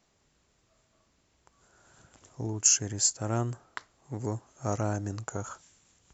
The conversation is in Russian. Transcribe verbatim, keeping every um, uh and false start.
лучший ресторан в раменках